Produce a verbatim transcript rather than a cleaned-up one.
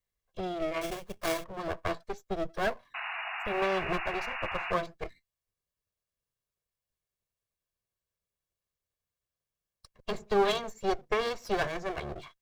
y la he identificado como la parte espiritual, sí me, me parece un poco fuerte. Estuve en siete ciudades de la India.